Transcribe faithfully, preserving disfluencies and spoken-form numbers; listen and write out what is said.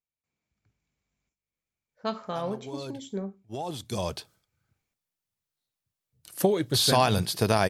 Ха-ха, очень смешно. Was God. forty percent silence today.